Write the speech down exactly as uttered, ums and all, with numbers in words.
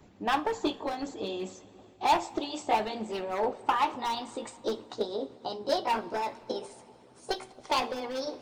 Number sequence is S three seven zero five nine six eight K and date of birth is sixth February